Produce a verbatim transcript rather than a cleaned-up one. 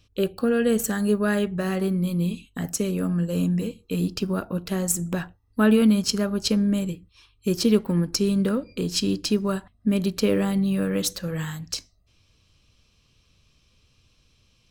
Ekkololo esangibwayo ebbaala ennene ate ey'omulembe eyitibwa Otters Bar. Waliyo n'ekirabo ky'emmere ekiri ku mutindo ekiyitibwa Mediterranean Restaurant.